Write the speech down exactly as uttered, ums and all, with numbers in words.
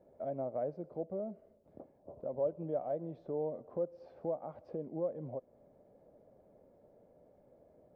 einer Reisegruppe. Da wollten wir eigentlich so kurz vor achtzehn Uhr im Hotel